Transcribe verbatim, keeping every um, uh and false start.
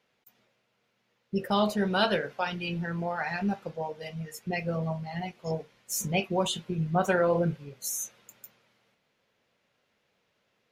He called her mother, finding her more amicable than his megalomaniacal, snake-worshipping mother Olympias.